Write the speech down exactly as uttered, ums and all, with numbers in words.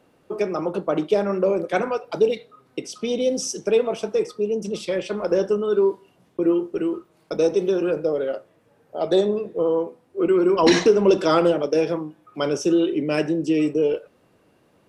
ഒക്കെ നമുക്ക് പഠിക്കാനുണ്ടോ എന്ന്. കാരണം അതൊരു എക്സ്പീരിയൻസ്, ഇത്രയും വർഷത്തെ എക്സ്പീരിയൻസിന് ശേഷം അദ്ദേഹത്തിൽ നിന്ന് ഒരു ഒരു ഒരു അദ്ദേഹത്തിൻ്റെ ഒരു എന്താ പറയുക, അദ്ദേഹം ഒരു ഒരു ഔട്ട് നമ്മൾ കാണുകയാണ്. അദ്ദേഹം മനസ്സിൽ ഇമാജിൻ ചെയ്ത്